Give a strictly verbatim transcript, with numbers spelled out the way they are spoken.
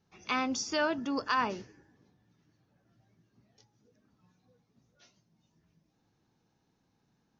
And so do I.